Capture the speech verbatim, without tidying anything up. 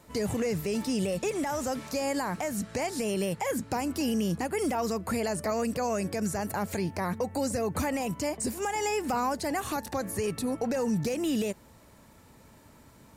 Tehulwe venkile, indawo zokutyela, ezibhedlele, ezibhankini, nakwindawo zokukhwela zikawonke-wonke eMzantsi Afrika. Ukuze uconnecte, zifumanele i-voucher ne-hotspot zethu ube ungenile.